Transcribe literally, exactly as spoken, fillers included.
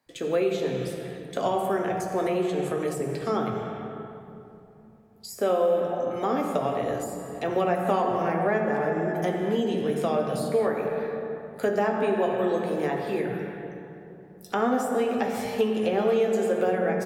situations to offer an explanation for missing time. So my thought is, and what I thought when I read that, I immediately thought of the story. Could that be what we're looking at here? Honestly, I think aliens is a better explanation.